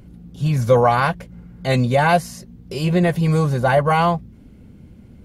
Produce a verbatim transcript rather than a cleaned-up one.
he's The Rock. And yes, even if he moves his eyebrow,